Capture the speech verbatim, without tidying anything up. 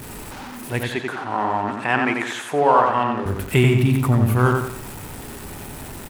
Lexicon M X four hundred A D convert